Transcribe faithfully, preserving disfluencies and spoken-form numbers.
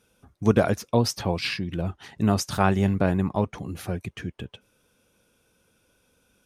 wurde als Austauschschüler in Australien bei einem Autounfall getötet.